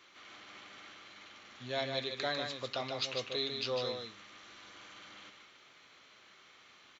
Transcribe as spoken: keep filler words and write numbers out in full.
Я американец, потому что ты джой.